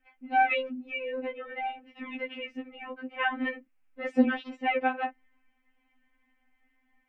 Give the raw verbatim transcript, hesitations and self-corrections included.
knowing you and your name through the news of the Open County. There's so much to say about that.